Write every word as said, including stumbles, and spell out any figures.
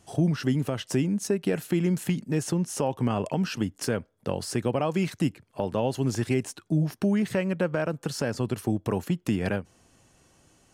Kaum schwingfest sind, sei er viel im Fitness und Sagmehl am Schwitzen. Das ist aber auch wichtig. All das, was er sich jetzt aufbaut, kann er während der Saison davon profitieren.